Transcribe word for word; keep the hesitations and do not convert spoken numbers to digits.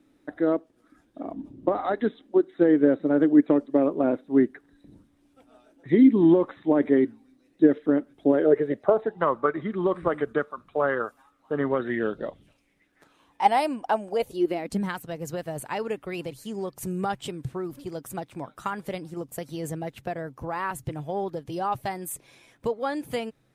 up. Um, but I just would say this, and I think we talked about it last week. He looks like a different player. Like, is he perfect? No, but he looks like a different player than he was a year ago. And I'm I'm with you there. Tim Hasselbeck is with us. I would agree that he looks much improved. He looks much more confident. He looks like he has a much better grasp and hold of the offense. But one thing